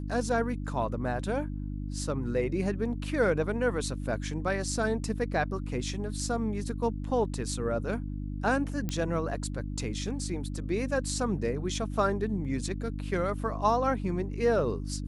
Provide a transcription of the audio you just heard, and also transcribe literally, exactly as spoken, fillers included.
As I recall the matter, some lady had been cured of a nervous affection by a scientific application of some musical poultice or other, and the general expectation seems to be that someday we shall find in music a cure for all our human ills.